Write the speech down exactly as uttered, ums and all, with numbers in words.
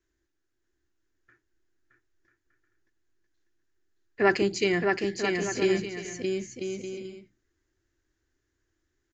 Pela quentinha, pela quentinha, sim, sim, sim, sim.